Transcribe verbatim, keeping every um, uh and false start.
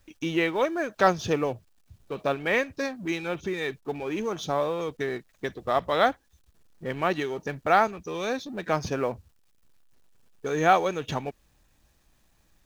y llegó y me canceló totalmente. Vino el fin, como dijo, el sábado que, que tocaba pagar. Es más, llegó temprano, todo eso, me canceló. Yo dije, ah, bueno, el chamo